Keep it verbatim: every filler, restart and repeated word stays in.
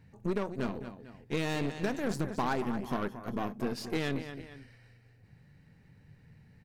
We don't know. And then there's the Biden part about this. And